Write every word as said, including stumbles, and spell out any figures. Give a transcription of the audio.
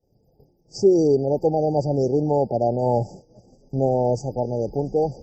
Sí, me lo he tomado más a mi ritmo para no, no sacarme de punto.